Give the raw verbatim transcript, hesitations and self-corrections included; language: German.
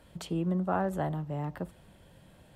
Themenwahl seiner Werke